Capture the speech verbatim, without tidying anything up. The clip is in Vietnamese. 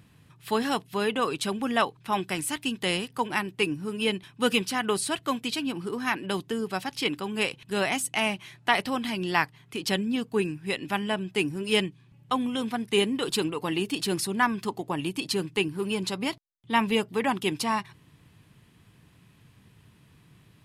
Phối hợp với đội chống buôn lậu, Phòng Cảnh sát Kinh tế, Công an tỉnh Hưng Yên vừa kiểm tra đột xuất công ty trách nhiệm hữu hạn đầu tư và phát triển công nghệ G S E tại thôn Hành Lạc, thị trấn Như Quỳnh, huyện Văn Lâm, tỉnh Hưng Yên. Ông Lương Văn Tiến, đội trưởng đội quản lý thị trường số năm thuộc Cục Quản lý Thị trường tỉnh Hưng Yên cho biết, làm việc với đoàn kiểm tra,